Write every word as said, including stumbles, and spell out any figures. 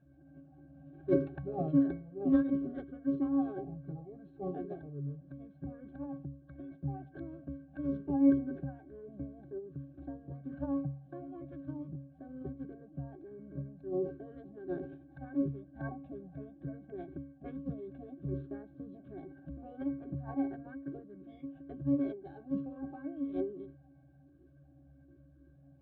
Put it in the oven for a while and